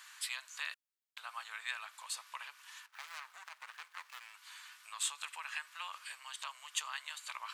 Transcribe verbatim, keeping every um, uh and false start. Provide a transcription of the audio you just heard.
siente la mayoría de las cosas. Por ejemplo, hay alguna, por ejemplo, que nosotros, por ejemplo, hemos estado muchos años trabajando